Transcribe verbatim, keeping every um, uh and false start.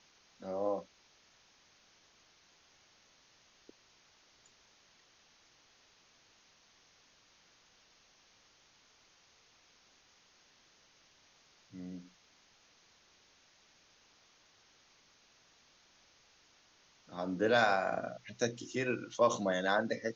اه. مم. عندنا حتت كتير فخمة، يعني عندك حتة